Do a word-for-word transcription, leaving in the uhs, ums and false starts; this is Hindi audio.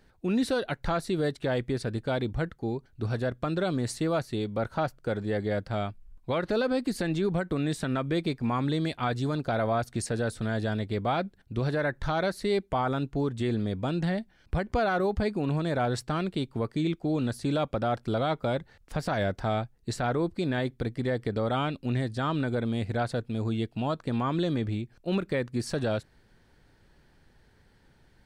उन्नीस सौ अट्ठासी बैच के आईपीएस अधिकारी भट्ट को दो हज़ार पंद्रह में सेवा से बर्खास्त कर दिया गया था। गौरतलब है कि संजीव भट्ट उन्नीस सौ नब्बे के एक मामले में आजीवन कारावास की सजा सुनाए जाने के बाद दो हज़ार अठारह से पालनपुर जेल में बंद है। भट्ट पर आरोप है कि उन्होंने राजस्थान के एक वकील को नशीला पदार्थ लगाकर फंसाया था। इस आरोप की न्यायिक प्रक्रिया के दौरान उन्हें जामनगर में हिरासत में हुई एक मौत के मामले में भी उम्र कैद की सजा